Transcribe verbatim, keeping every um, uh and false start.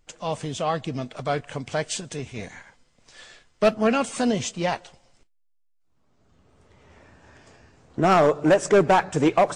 of his argument about complexity here. But we're not finished yet. Now, let's go back to the Oxford